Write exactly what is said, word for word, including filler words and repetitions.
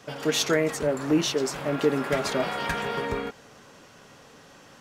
restraints of leashes and getting crossed off.